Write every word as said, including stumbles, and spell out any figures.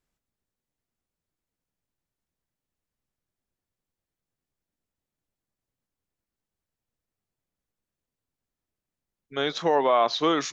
没错儿吧？所以说。